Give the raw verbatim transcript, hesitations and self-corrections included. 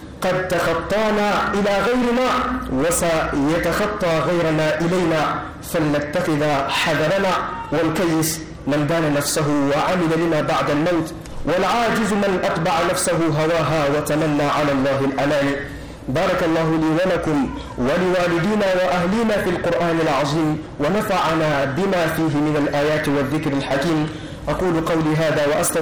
قد تخطانا إلى غيرنا وسيتخطى غيرنا إلينا فلنتخذ حذرنا والكيس من دان نفسه وعمل لما بعد الموت والعاجز من أتبع نفسه هواها وتمنى على الله الأماني. بارك الله لي ولكم ولوالدينا وأهلينا في القرآن العظيم ونفعنا بما فيه من الآيات والذكر الحكيم. أقول قولي هذا وأستغفر